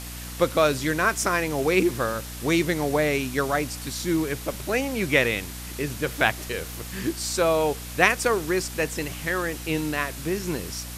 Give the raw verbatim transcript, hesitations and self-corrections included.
because you're not signing a waiver, waiving away your rights to sue if the plane you get in is defective. So that's a risk that's inherent in that business.